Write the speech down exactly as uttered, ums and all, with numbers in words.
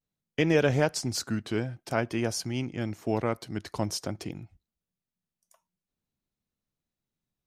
In ihrer Herzensgüte teilte Jasmin ihren Vorrat mit Konstantin.